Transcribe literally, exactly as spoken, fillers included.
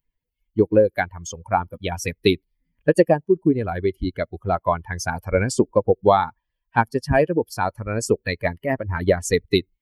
ยกเลิกการทำสงครามกับยาเสพติดและจากการพูดคุยในหลายเวทีกับบุคลากรทางสาธารณสุขก็พบว่าหากจะใช้ระบบสาธารณสุขในการแก้ปัญหายาเสพติด